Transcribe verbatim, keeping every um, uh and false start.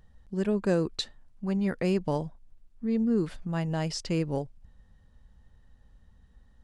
Little goat, when you're able, remove my nice table.